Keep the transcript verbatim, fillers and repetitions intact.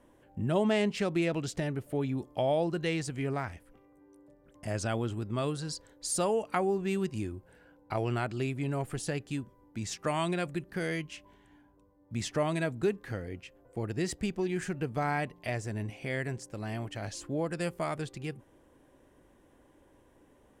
No man shall be able to stand before you all the days of your life. As I was with Moses, so I will be with you. I will not leave you nor forsake you. Be strong and of good courage. Be strong and of good courage, for to this people you shall divide as an inheritance the land which I swore to their fathers to give